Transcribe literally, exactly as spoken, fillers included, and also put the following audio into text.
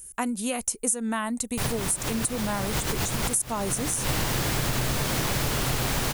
And yet is a man to be forced into a marriage which he despises?